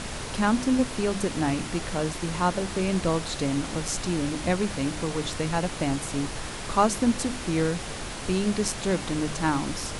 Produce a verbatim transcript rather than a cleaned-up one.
camped in the fields at night because the habit they indulged in of stealing everything for which they had a fancy caused them to fear being disturbed in the towns.